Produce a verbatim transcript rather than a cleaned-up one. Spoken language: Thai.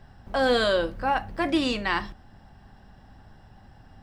เออก็ก็ดีนะ